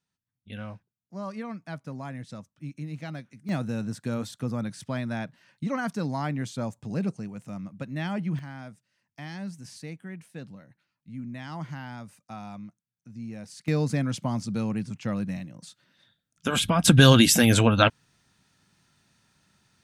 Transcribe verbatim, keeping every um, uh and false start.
you know? Well, you don't have to line yourself. You, you kind of, you know, the this ghost goes on to explain that you don't have to align yourself politically with them, but now you have, as the sacred fiddler, you now have um, the uh, skills and responsibilities of Charlie Daniels. The responsibilities thing is what I'm